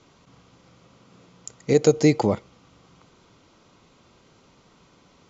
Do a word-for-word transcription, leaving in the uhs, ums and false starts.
это тыква